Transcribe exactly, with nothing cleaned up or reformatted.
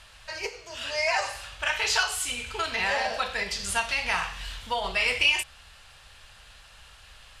Para fechar o ciclo, né? É. É importante desapegar. Bom, daí tem